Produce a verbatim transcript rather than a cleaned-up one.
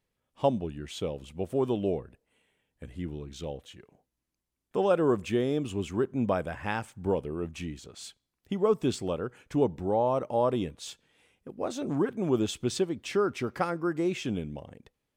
Humble yourselves before the Lord, and he will exalt you. The letter of James was written by the half-brother of Jesus. He wrote this letter to a broad audience. It wasn't written with a specific church or congregation in mind.